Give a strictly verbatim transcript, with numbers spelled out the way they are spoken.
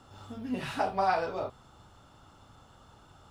มันยากมากแล้วแบบ